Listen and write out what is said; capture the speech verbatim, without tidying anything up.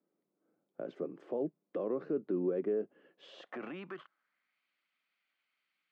as van voltorige doege skriebe